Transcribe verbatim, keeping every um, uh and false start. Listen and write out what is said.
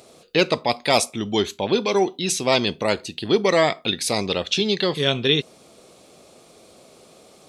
Это подкаст «Любовь по выбору», и с вами практики выбора Александр Овчинников и Андрей.